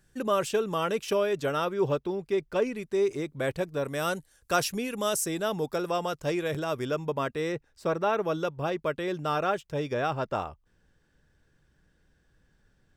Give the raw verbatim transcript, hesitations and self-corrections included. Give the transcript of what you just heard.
Field marshal માણેકશૉએ જણાવ્યું હતું કે કઈ રીતે એક બેઠક દરમિયાન કાશ્મીરમાં સેના મોકલવામાં થઈ રહેલા વિલંબ માટે સરદાર વલ્લભભાઈ પટેલ નારાજ થઈ ગયા હતા.